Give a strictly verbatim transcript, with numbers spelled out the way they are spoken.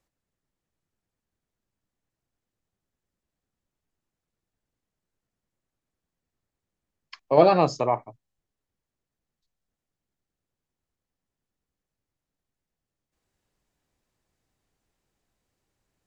ولا انا الصراحه.